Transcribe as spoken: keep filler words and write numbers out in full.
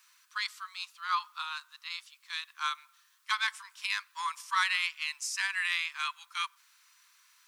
pray for me throughout uh, the day if you could. Um, got back from camp on Friday and Saturday, uh, woke up